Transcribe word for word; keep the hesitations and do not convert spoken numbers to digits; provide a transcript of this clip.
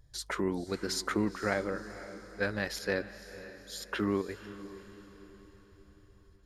Screw with a screwdriver. Then I said, screw it.